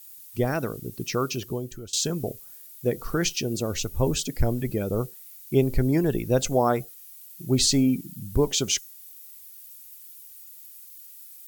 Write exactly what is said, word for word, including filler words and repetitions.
gather, that the church is going to assemble, that Christians are supposed to come together in community. That's why we see books of